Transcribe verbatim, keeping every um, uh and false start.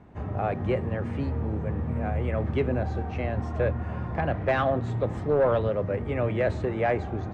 uh, getting their feet moving, uh, you know, giving us a chance to kind of balance the floor a little bit. You know, yesterday the ice was